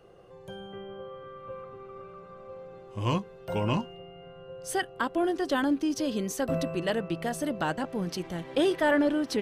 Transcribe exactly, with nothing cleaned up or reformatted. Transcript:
हाँ कौन सर आपण तो जानती जे हिंसा गोटे पिलार विकास रे बाधा पहुंची था एही कारणरू